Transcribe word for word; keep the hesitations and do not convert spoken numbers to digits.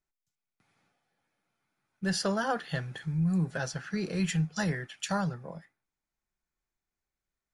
This allowed him to move as a free agent player to Charleroi.